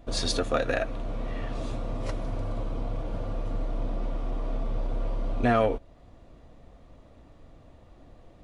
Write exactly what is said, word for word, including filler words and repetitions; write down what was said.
So stuff like that. Now